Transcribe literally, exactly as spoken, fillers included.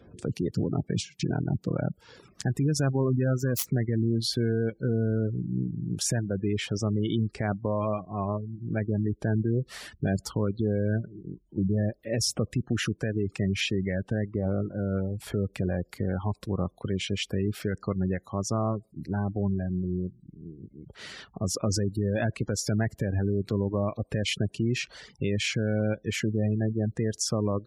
vagy két hónap, és csinálnám tovább. Hát igazából ugye az ezt megelőző ö, szenvedés az, ami inkább a, a megemlítendő, mert hogy ö, ugye ezt a típusú tevékenységet reggel ö, fölkelek hat órakor és este éjfélkor megyek haza, lábon lenni, az, az egy elképesztően megterhelő dolog a, a testnek is, és, és ugye én egy ilyen térdszalag